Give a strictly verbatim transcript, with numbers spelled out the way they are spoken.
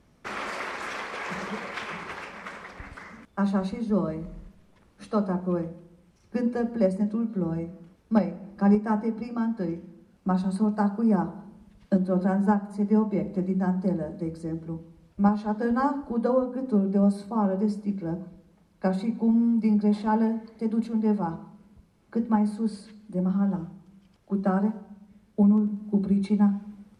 Așa și joi, și tot apoi, cântă plesnetul ploi. Măi, calitate prima întâi, m-aș asorta cu ea, într-o tranzacție de obiecte din dantelă, de exemplu. M-aș atârna cu două gâturi de o sfoară de sticlă, ca și cum din greșeală te duci undeva, cât mai sus de mahala. Cu tare, unul cu pricina,